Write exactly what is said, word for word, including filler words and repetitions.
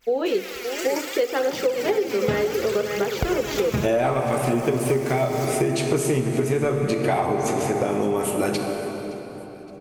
Fui, porque tava chovendo, mas eu gosto bastante. É, ela facilita você, você tipo assim, você de carro, se você tá numa cidade